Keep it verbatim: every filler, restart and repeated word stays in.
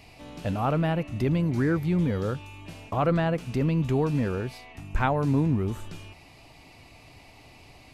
an automatic dimming rear view mirror, automatic dimming door mirrors, power moonroof,